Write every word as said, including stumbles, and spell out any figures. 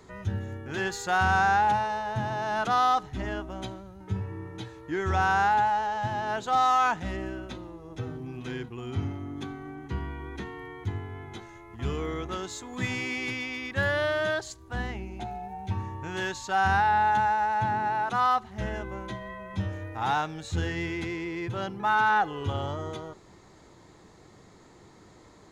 This side of heaven, your eyes are heavenly blue. You're the sweetest thing this side of heaven. I'm saving my love.